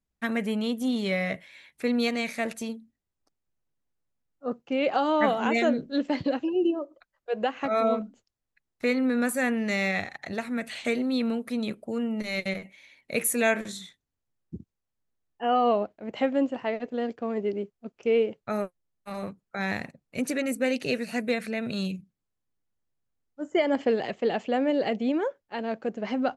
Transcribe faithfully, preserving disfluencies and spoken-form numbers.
محمد هنيدي، آه، فيلم يانا يا خالتي. اوكي، اه عارفه افلام الف- الافلام دي بتضحك اه موت. فيلم مثلا آه، لأحمد حلمي ممكن يكون آه، اكس لارج. اه بتحب انت الحاجات اللي هي الكوميدي دي؟ اوكي. اه اه فانت بالنسبة لك ايه، بتحبي افلام ايه؟ بصي انا في ال- في الافلام القديمه انا كنت بحب